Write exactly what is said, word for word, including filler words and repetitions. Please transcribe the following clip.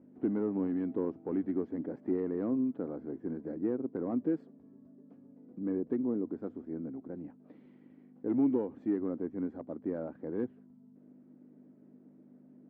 Primeros movimientos políticos en Castilla y León tras las elecciones de ayer, pero antes me detengo en lo que está sucediendo en Ucrania. El mundo sigue con atención esa partida de ajedrez